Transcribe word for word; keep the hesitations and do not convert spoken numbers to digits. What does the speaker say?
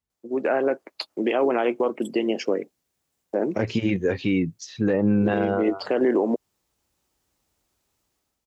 وجود اهلك بيهون عليك برضو الدنيا شويه، فاهم؟ اكيد اكيد لان بتخلي الامور